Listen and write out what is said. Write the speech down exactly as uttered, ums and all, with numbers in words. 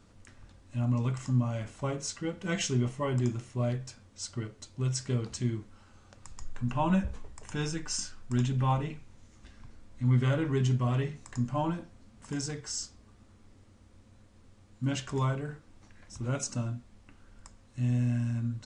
And I'm going to look for my flight script. Actually, before I do the flight script, let's go to Component, Physics, Rigid Body. And we've added Rigid Body, Component, Physics, Mesh Collider. So that's done. And